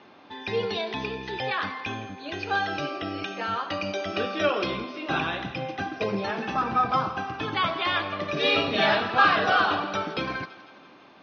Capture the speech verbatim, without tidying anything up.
新年新气象，迎春迎吉祥，辞旧迎新来，虎年棒棒棒！祝大家新年快乐！